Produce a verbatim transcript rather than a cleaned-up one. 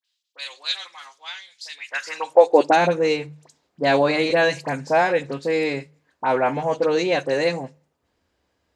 Pero bueno, hermano Juan, se me está haciendo un poco tarde, ya voy a ir a descansar, entonces hablamos otro día, te dejo.